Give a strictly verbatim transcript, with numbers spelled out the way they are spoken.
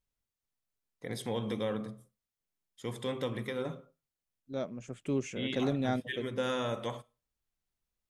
كان اسمه اولد جارد. شفته انت قبل كده ده؟ لا ما شفتوش، في كلمني عنه كده. الفيلم ده تحفة.